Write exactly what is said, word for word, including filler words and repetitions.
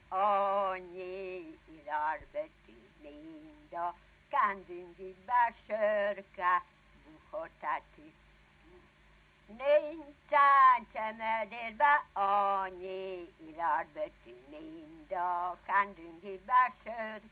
Annyira betűnénda, kandingi basörka, buhotati. Nincsán csemedérbe, annyira betűnénda, kandingi basörka,